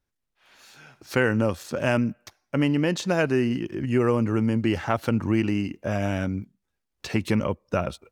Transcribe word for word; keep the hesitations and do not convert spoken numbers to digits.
Fair enough. Um, I mean, you mentioned how the euro and the renminbi haven't really um, taken up that